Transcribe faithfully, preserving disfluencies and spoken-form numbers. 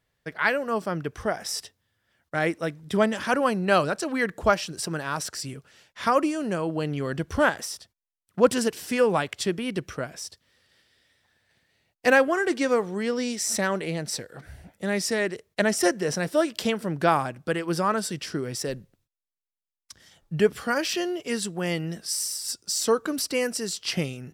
Like, I don't know if I'm depressed, right? Like, do I know, how do I know? That's a weird question that someone asks you. How do you know when you're depressed? What does it feel like to be depressed? And I wanted to give a really sound answer. And I said, and I said this, and I feel like it came from God, but it was honestly true. I said, depression is when c- circumstances change